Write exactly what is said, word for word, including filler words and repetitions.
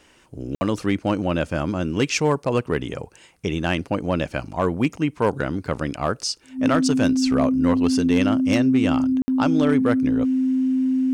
one oh three point one F M, and Lakeshore Public Radio, eighty-nine point one F M, our weekly program covering arts and arts events throughout Northwest Indiana and beyond. I'm Larry Breckner.